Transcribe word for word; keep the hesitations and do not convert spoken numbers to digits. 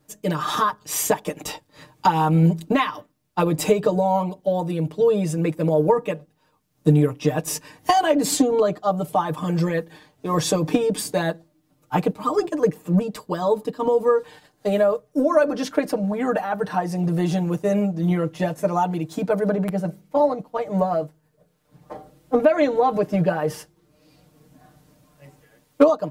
in a hot second. Um, now, I would take along all the employees and make them all work at the New York Jets, and I'd assume like of the five hundred or so peeps that I could probably get like three twelve to come over, you know, or I would just create some weird advertising division within the New York Jets that allowed me to keep everybody because I've fallen quite in love. I'm very in love with you guys. Thanks, You're welcome.